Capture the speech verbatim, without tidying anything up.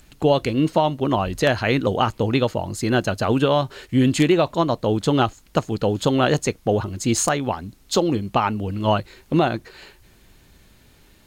過警方本來即係喺盧押道呢個防線啦，就走咗沿住呢個干諾道中啊、德輔道中啦，一直步行至西環中聯辦門外咁啊。